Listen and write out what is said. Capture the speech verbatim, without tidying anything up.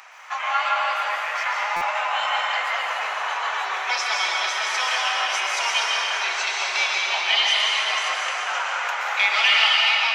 Questa manifestazione è una manifestazione dei cittadini onesti che non è la